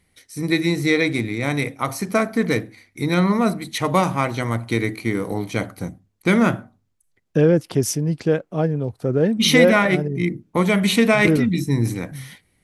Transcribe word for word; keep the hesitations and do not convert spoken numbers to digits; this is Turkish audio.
Sizin dediğiniz yere geliyor. Yani aksi takdirde inanılmaz bir çaba harcamak gerekiyor olacaktı. Değil mi? Evet, kesinlikle aynı Bir noktadayım şey ve daha hani ekleyeyim. Hocam bir şey daha ekleyeyim buyurun. izninizle.